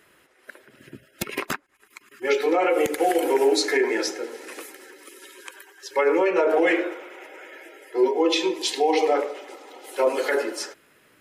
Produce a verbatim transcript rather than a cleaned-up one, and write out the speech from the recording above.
Между нарами и полом было узкое место. С больной ногой было очень сложно там находиться.